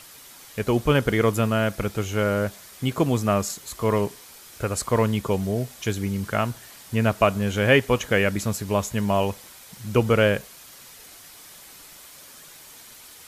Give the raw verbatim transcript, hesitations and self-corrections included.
Je to úplne prirodzené, pretože nikomu z nás skoro, teda skoro nikomu, čes výnimkám, nenapadne, že hej, počkaj, ja by som si vlastne mal dobre